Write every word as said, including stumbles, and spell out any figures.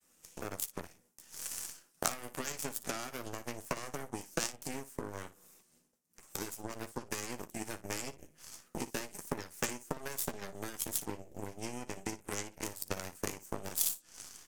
Let us pray. Our gracious God and loving Father, we thank you for this wonderful day that you have made. We thank you for your faithfulness and your mercies renewed. Indeed, great is thy faithfulness.